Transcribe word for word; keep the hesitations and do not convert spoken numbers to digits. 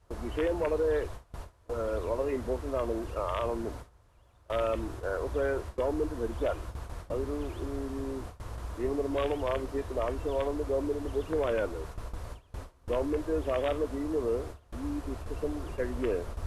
വിഷയം വളരെ വളരെ ഇമ്പോർട്ടൻ്റ് ആണ് ആണെന്നും ഒക്കെ ഗവൺമെൻറ് ഭരിച്ചാൽ അതൊരു നിയമനിർമ്മാണം ആ വിഷയത്തിൽ ആവശ്യമാണെന്ന് ഗവൺമെൻറ്റിന് ബോധ്യമായാൽ ഗവൺമെൻറ് സാധാരണ ചെയ്യുന്നത് ഈ ഡിസ്കഷൻ കഴിഞ്ഞ്